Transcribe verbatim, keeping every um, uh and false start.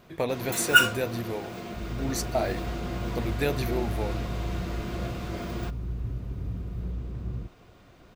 par l'adversaire de Daredevil, Bullseye, dans le Daredevil Vol.